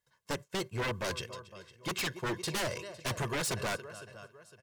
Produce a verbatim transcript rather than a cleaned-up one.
that fit your budget. Get your quote today at progressive dot com.